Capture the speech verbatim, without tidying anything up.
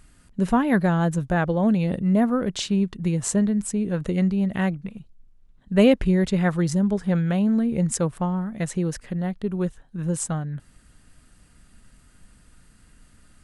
The fire gods of Babylonia never achieved the ascendancy of the Indian Agni. They appear to have resembled him mainly insofar as he was connected with the sun.